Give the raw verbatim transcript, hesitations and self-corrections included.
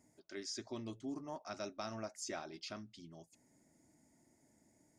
Inoltre il secondo turno ad Albano Laziale, Ciampino.